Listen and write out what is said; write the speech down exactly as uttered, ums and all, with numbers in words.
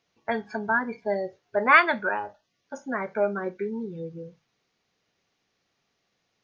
and somebody says, "Banana bread," a sniper might be near you.